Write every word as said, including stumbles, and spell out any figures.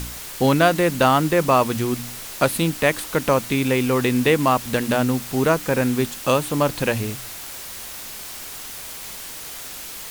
ਉਨ੍ਹਾਂ ਦੇ ਦਾਨ ਦੇ ਬਾਵਜੂਦ ਅਸੀਂ ਟੈਕਸ ਕਟੌਤੀ ਲਈ ਲੋੜੀਂਦੇ ਮਾਪਦੰਡਾਂ ਨੂੰ ਪੂਰਾ ਕਰਨ ਵਿੱਚ ਅਸਮਰੱਥ ਰਹੇ।